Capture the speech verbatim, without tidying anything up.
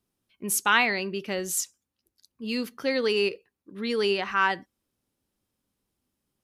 inspiring because you've clearly really had